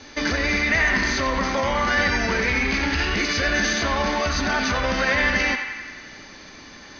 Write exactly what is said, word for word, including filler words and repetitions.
Clean and sober, born and awake. He said his soul was not troubled.